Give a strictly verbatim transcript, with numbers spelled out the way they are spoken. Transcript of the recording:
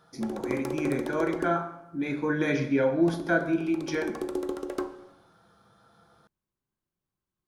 E di retorica nei collegi di Augusta, Dillingen